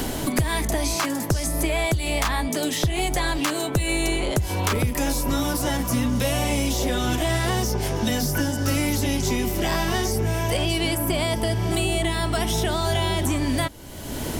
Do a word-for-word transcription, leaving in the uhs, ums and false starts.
Как тащил в постели, от души там любви. Прикоснуться к тебе еще раз, вместо тысячи фраз. Ты весь этот мир обошел ради нас.